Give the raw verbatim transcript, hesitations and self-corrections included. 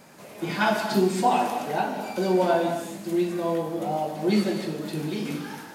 We have to fight, yeah? Otherwise, there is no uh, reason to, to leave.